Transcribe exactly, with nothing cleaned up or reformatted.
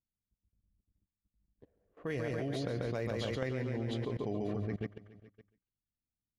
Frere also played Australian rules football for the